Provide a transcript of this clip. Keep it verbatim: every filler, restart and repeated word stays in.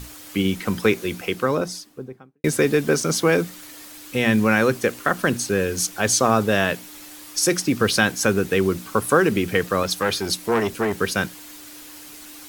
be completely paperless with the companies they did business with. And when I looked at preferences, I saw that sixty percent said that they would prefer to be paperless versus forty-three percent